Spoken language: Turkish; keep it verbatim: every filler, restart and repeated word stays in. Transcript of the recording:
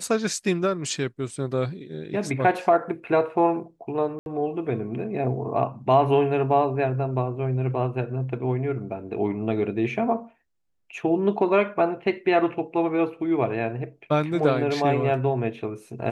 Sadece Steam'den bir şey yapıyorsun ya da e, Ya Xbox. birkaç farklı platform kullandığım oldu benim de. Yani o- a- bazı oyunları bazı yerden, bazı oyunları bazı yerden tabii oynuyorum ben de. Oyununa göre değişiyor ama çoğunluk olarak bende tek bir yerde toplama biraz huyu var. Yani hep tüm Bende de aynı oyunlarım şey aynı var. yerde olmaya çalışsın.